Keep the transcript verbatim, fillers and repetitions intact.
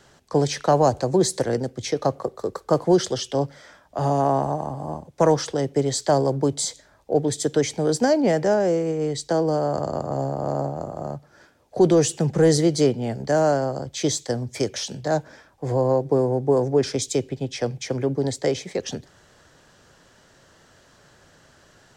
клочковато выстроены, как, как, как вышло, что а, прошлое перестало быть областью точного знания, да, и стало а, художественным произведением, да, чистым фикшн, да, в, в, в большей степени, чем, чем любой настоящий фикшн.